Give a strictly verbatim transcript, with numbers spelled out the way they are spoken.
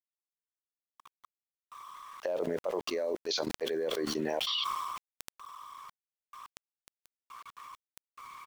Terme parroquial de Sant Pere de Rellinars.